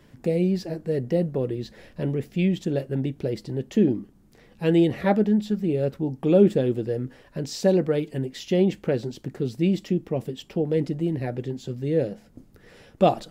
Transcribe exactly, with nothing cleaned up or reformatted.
gaze at their dead bodies and refuse to let them be placed in a tomb. And the inhabitants of the earth will gloat over them and celebrate and exchange presents because these two prophets tormented the inhabitants of the earth. But